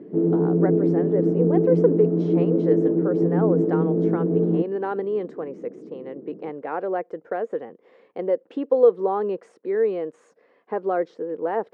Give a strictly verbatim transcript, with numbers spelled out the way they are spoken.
uh, representatives. You went through some big changes in personnel as Donald Trump became the nominee in twenty sixteen and, be, and got elected president, and that people of long experience have largely left.